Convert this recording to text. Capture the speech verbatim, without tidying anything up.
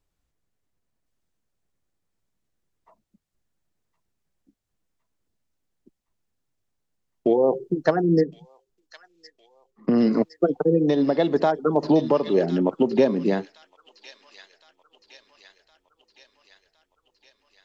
وكمان ان مم، وخصوصاً كمان ان المجال بتاعك ده مطلوب برضو، يعني مطلوب جامد يعني.